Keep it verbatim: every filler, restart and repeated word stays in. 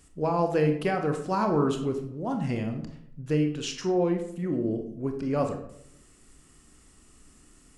While they gather flowers with one hand, they destroy fuel with the other.